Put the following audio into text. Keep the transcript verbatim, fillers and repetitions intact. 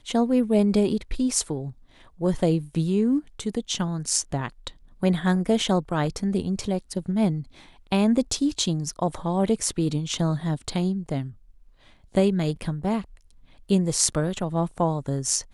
shall we render it peaceful, with a view to the chance that, when hunger shall brighten the intellect of men, and the teachings of hard experience shall have tamed them, they may come back, in the spirit of our fathers,